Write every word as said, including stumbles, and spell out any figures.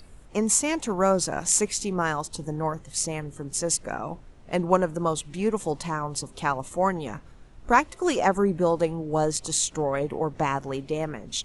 In Santa Rosa, sixty miles to the north of San Francisco, and one of the most beautiful towns of California, practically every building was destroyed or badly damaged.